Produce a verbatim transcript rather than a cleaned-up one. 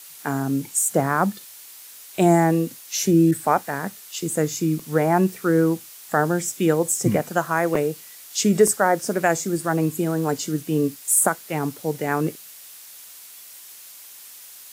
um, stabbed, and she fought back. She says she ran through farmers' fields to mm. get to the highway. She described sort of as she was running, feeling like she was being sucked down, pulled down.